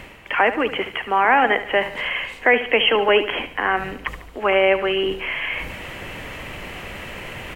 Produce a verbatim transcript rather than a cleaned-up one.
October, which is tomorrow, and it's a very special week um, where we